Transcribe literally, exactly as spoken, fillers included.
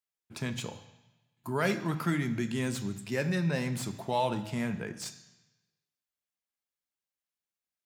potential. Great recruiting begins with getting the names of quality candidates.